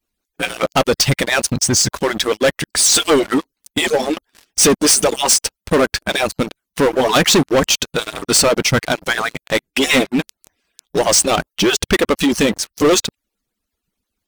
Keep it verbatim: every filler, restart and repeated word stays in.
uh, other tech announcements. This is according to Electric. So Elon said this is the last product announcement for a while. I actually watched uh, the Cybertruck unveiling again last night, just to pick up a few things. First,